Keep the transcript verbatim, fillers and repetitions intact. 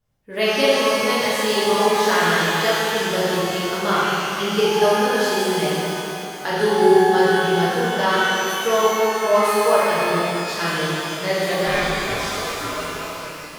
racket movement ꯑꯁꯤ ꯃꯍꯧꯁꯥꯅ ꯆꯞ ꯌꯨꯡꯕ ꯇꯦꯛꯅꯤꯛ ꯑꯃ ꯏꯪꯒꯤꯠ ꯂꯧꯅꯕ ꯁꯤꯖꯤꯟꯅꯩ, ꯑꯗꯨꯕꯨ ꯃꯗꯨꯒꯤ ꯃꯇꯨꯡꯗ ꯁ꯭ꯇ꯭ꯔꯣꯛ ꯀ꯭ꯔꯣꯁꯀꯣꯔꯠ ꯑꯗꯨ ꯁꯥꯟꯅꯩ ꯅꯠꯇ꯭ꯔꯒ